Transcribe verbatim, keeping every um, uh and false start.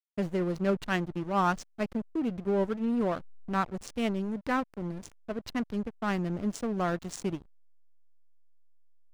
As there was no time to be lost, I concluded to go over to New York, notwithstanding the doubtfulness of attempting to find them in so large a city.